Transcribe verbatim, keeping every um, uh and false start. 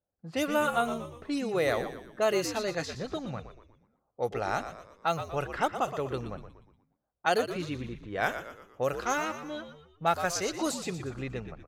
जेब्ला आं फ्रीवेआव गारि सालायगासिनो दंमोन, अब्ला आं हरखाब बागदावदोंमोन आरो भिजिबिलिटिआ हरखाबनो माखासे गजसिम गोग्लैदोंमोन।